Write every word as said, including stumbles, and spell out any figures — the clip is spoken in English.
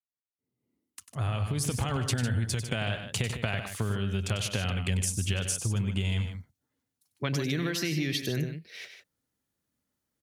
Uh, who's the punt returner who took that kickback for the touchdown against the Jets to win the game? Went to the University of Houston.